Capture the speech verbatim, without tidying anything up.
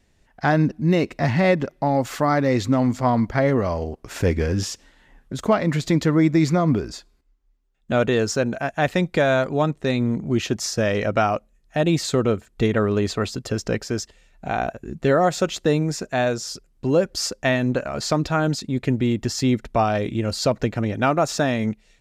And Nick, ahead of Friday's non-farm payroll figures, it was quite interesting to read these numbers. No, it is. And I think uh, one thing we should say about any sort of data release or statistics is uh, there are such things as blips, and uh, sometimes you can be deceived by, you know, something coming in. Now, I'm not saying